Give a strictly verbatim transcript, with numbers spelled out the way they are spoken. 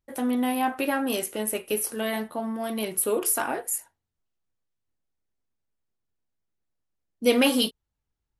También había pirámides, pensé que solo eran como en el sur, ¿sabes? De México.